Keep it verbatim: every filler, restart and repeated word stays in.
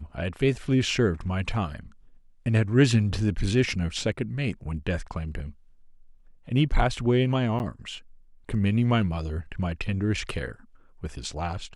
I had faithfully served my time, and had risen to the position of second mate when death claimed him, and he passed away in my arms, commending my mother to my tenderest care with his last